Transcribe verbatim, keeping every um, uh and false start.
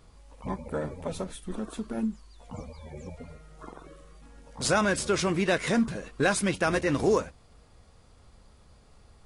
Okay, was sagst du dazu, Ben? Sammelst du schon wieder Krempel? Lass mich damit in Ruhe.